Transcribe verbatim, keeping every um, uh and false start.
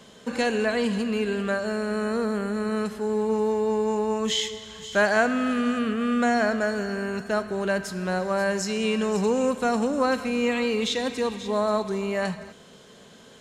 كالعهن المنفوش فأما من ثقلت موازينه فهو في عيشة راضية